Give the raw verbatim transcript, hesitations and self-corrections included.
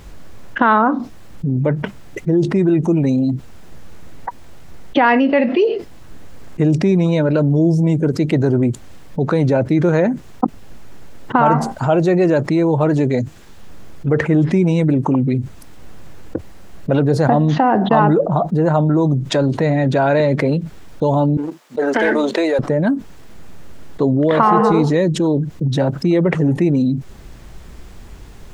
हाँ। बट हिलती बिल्कुल नहीं है। क्या नहीं करती? हिलती नहीं है, मतलब मूव नहीं करती किधर भी। वो कहीं जाती तो है, हर हाँ। हर जगह जाती है वो, हर जगह, बट हिलती नहीं है बिल्कुल भी। मतलब जैसे हम अच्छा जा हम लो- हाँ, जैसे हम लोग चलते हैं, जा रहे हैं कहीं, तो हम हिलते डुलते ही जाते हैं ना। तो वो ऐसी हाँ हाँ। चीज है जो जाती है बट हिलती नहीं है।